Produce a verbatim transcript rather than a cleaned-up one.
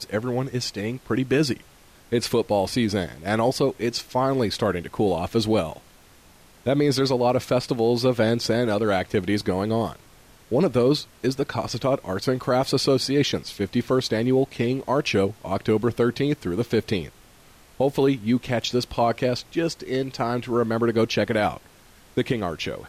everyone is staying pretty busy. It's football season, and also it's finally starting to cool off as well. That means there's a lot of festivals, events, and other activities going on. One of those is the Kasatot Arts and Crafts Association's fifty-first Annual King Art Show, October thirteenth through the fifteenth. Hopefully you catch this podcast just in time to remember to go check it out. The King Art Show